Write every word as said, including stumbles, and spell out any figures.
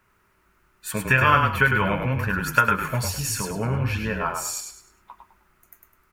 Son terrain habituel de rencontre est le stade Francis Rongiéras.